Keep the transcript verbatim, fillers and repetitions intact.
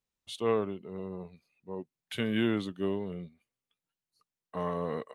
started uh, about ten years ago, and uh,